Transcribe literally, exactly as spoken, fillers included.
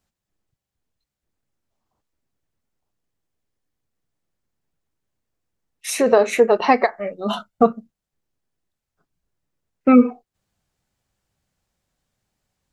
是的，是的，太感人了。嗯。